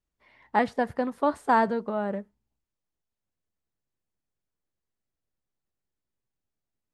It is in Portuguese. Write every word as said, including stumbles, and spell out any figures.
Acho que tá ficando forçado agora.